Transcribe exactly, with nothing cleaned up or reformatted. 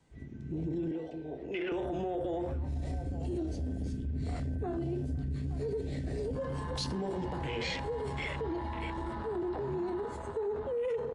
Niloloko mo. Niloloko mo ko. Mami. Gusto mo akong patay?